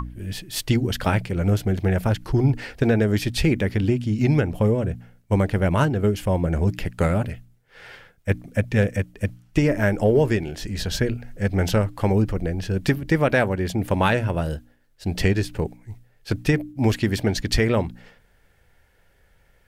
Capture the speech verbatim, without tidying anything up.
stiv af skræk eller noget som helst, men jeg faktisk kunne. Den der nervøsitet, der kan ligge i, inden man prøver det, hvor man kan være meget nervøs for, om man overhovedet kan gøre det. At, at, at, at det er en overvindelse i sig selv, at man så kommer ud på den anden side. Det, det var der, hvor det sådan for mig har været sådan tættest på. Så det måske, hvis man skal tale om